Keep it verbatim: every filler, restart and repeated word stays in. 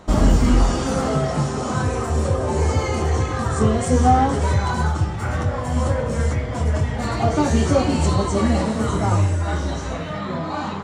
此时呢，哦，到底做第几个减免都不知道。